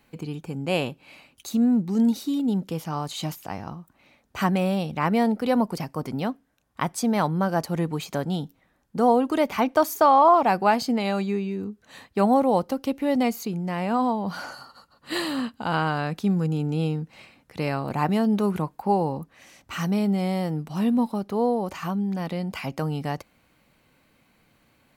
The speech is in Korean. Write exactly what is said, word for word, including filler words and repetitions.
드릴 텐데 김문희님께서 주셨어요. 밤에 라면 끓여 먹고 잤거든요. 아침에 엄마가 저를 보시더니 너 얼굴에 달 떴어 라고 하시네요. 유유. 영어로 어떻게 표현할 수 있나요? 아, 김문희님. 그래요. 라면도 그렇고 밤에는 뭘 먹어도 다음 날은 달덩이가